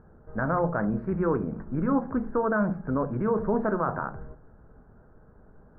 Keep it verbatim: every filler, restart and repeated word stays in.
長岡西病院医療福祉相談室の医療ソーシャルワーカー。